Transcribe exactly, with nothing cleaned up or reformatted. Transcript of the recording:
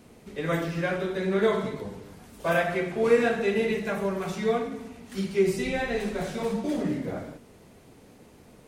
el bachillerato tecnológico, para que puedan tener esta formación y que sea la educación pública.